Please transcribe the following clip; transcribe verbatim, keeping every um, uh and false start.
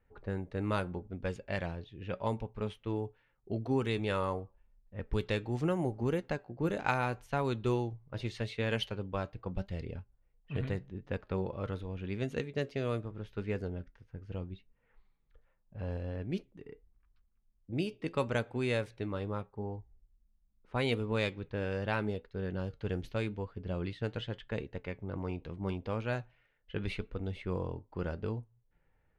ten, ten MacBook bez Era, że on po prostu u góry miał płytę główną, u góry, tak u góry, a cały dół, znaczy w sensie reszta to była tylko bateria. Że mhm. te, tak to rozłożyli, więc ewidentnie oni po prostu wiedzą, jak to tak zrobić. E, mi, mi tylko brakuje w tym iMacu, fajnie by było jakby te ramię, które, na którym stoi, było hydrauliczne troszeczkę i tak jak na monitor, w monitorze, żeby się podnosiło góra-dół.